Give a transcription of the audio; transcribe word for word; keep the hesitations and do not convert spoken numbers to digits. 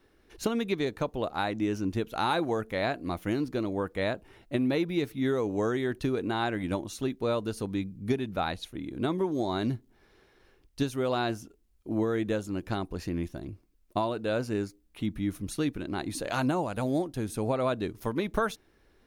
So let me give you a couple of ideas and tips I work at, my friend's going to work at, and maybe if you're a worry or two at night or you don't sleep well, this will be good advice for you. Number one, just realize worry doesn't accomplish anything. All it does is keep you from sleeping at night. You say, I know, I don't want to, so what do I do? For me personally,